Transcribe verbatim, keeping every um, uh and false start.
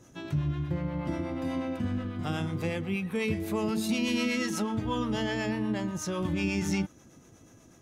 I'm very grateful she is a woman and so easy